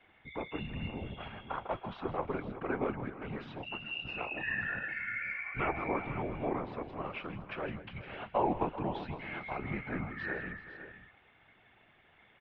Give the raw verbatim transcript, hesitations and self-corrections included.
Ako sa prevaľuje piesok za oknom. Nad hladinou mora sa vznášajú čajky, albatrosy a lietajúce ryby.